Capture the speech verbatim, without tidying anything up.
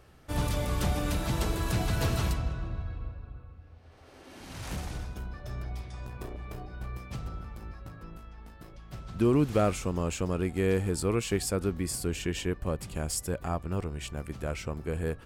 درود بر شما. شماره هزار و ششصد و بیست و شش پادکست ابنا رو میشنوید در شامگاه